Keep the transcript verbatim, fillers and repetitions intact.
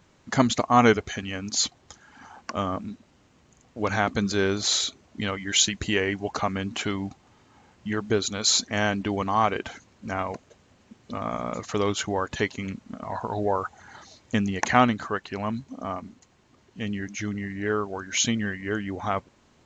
comes to audit opinions, um, what happens is, you know, your C P A will come into your business and do an audit. Now, uh, for those who are taking or who are in the accounting curriculum, um, in your junior year or your senior year, you will have